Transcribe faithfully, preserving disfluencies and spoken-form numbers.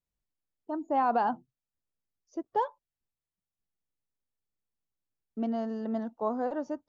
كام ساعة بقى؟ ستة. من ال... من القاهرة ستة.